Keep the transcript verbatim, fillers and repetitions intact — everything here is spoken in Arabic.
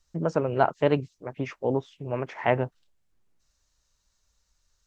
مثلا لا خارج مفيش خالص وما عملش حاجه.